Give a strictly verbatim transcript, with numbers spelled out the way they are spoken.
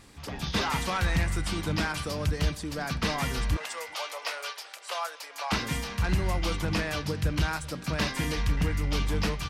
Trying to answer to the master or the M C rap goddess. No joke on the lyric, sorry to be modest. I knew I was the man with the master plan to make you wiggle and jiggle